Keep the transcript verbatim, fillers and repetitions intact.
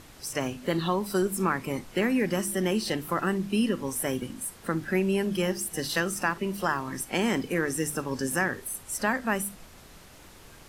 stay, then Whole Foods Market. They're your destination for unbeatable savings, from premium gifts to show-stopping flowers and irresistible desserts. Start by